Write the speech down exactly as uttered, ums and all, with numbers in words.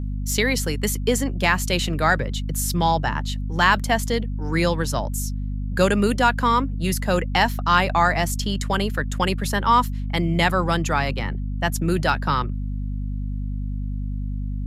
Seriously, this isn't gas station garbage. It's small batch, lab-tested, real results. Go to mood dot com, use code F I R S T twenty for twenty percent off, and never run dry again. That's mood dot com.